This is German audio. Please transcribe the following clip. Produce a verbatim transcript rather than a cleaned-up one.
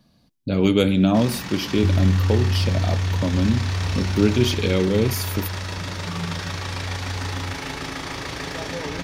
Darüber hinaus besteht ein Codeshare-Abkommen mit British Airways für